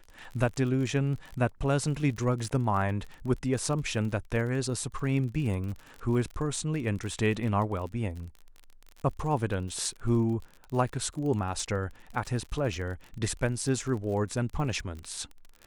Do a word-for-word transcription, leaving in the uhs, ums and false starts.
that delusion that pleasantly drugs the mind with the assumption that there is a supreme being who is personally interested in our well-being, a providence who, like a schoolmaster, at his pleasure dispenses rewards and punishments,